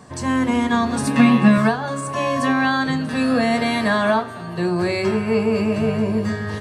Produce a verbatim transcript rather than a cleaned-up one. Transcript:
Turning on the sprinkler, all the skates are running through it in our underwear.